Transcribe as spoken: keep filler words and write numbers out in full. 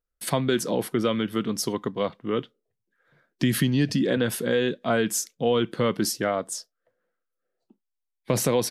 Fumbles aufgesammelt wird und zurückgebracht wird, definiert die N F L als All-Purpose Yards. Was daraus